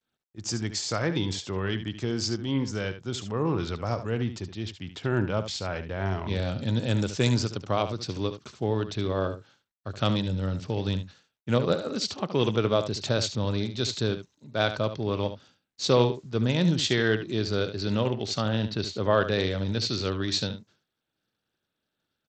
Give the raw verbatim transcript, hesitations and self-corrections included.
it's an exciting story because it means that this world is about ready to just be turned upside down. Yeah, and, and the things that the prophets have looked forward to are are coming and they're unfolding. You know, let, let's talk a little bit about this testimony, just to back up a little. So the man who shared is a is a notable scientist of our day. I mean, this is a recent